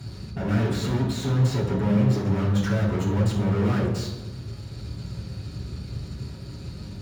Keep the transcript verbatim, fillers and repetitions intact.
And I have soon, soon set the brains of Young's trappers once more to rights.